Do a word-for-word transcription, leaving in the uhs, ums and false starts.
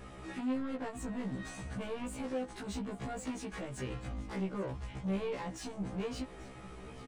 비행월 방송은 내일 새벽 두 시부터 세 시까지 그리고 내일 아침 네 시